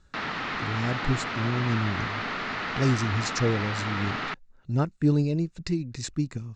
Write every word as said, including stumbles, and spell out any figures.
The lad pushed on and on, blazing his trail as he went, not feeling any fatigue to speak of.